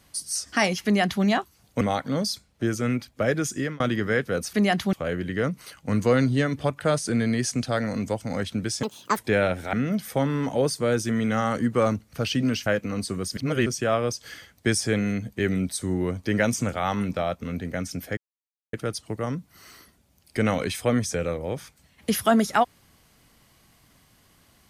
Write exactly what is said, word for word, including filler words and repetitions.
Hi, ich bin die Antonia. Und Magnus. Wir sind beides ehemalige Weltwärts-Freiwillige und wollen hier im Podcast in den nächsten Tagen und Wochen euch ein bisschen auf der Rand vom Auswahlseminar über verschiedene Scheiten und sowas wie des Jahres bis hin eben zu den ganzen Rahmendaten und den ganzen Weltwärtsprogrammen. Genau, ich freue mich sehr darauf. Ich freue mich auch.